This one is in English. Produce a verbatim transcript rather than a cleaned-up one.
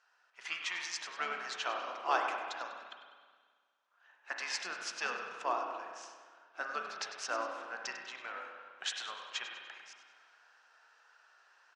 If he chooses to ruin his child, I cannot help it. And he stood still in the fireplace and looked at himself in a dingy mirror which stood on the chimney piece.